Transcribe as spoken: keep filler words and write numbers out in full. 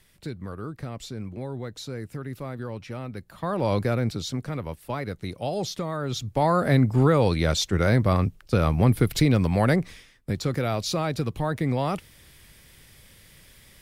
Murder. Cops in Warwick say thirty-five-year-old John DiCarlo got into some kind of a fight at the All-Stars Bar and Grill yesterday about uh, one fifteen in the morning. They took it outside to the parking lot.